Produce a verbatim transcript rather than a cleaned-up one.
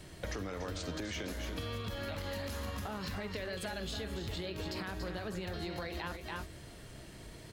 Medical institution. Uh, right there, that's Adam Schiff with Jake Tapper. That was the interview right after.